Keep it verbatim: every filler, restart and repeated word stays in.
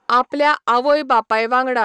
आपल्या आवय बापाय वांगडा